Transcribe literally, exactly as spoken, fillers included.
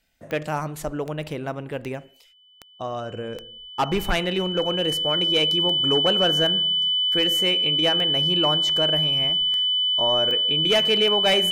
था, हम सब लोगों ने खेलना बंद कर दिया। और अभी फाइनली उन लोगों ने रिस्पॉन्ड किया है कि वो ग्लोबल वर्जन फिर से इंडिया में नहीं लॉन्च कर रहे हैं। और इंडिया के लिए वो गाइज